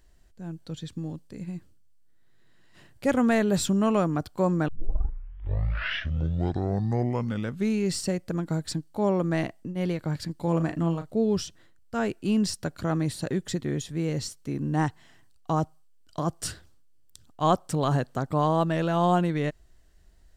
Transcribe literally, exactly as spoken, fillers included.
Tää on tosi smoothia, hei. Kerro meille sun noloimmat kommellut. Numero on nolla neljä viisi seitsemän kahdeksan kolme neljä kahdeksan kolme nolla kuusi tai Instagramissa yksityisviestinä at, at, at lähettäkää meille aaniviestiä.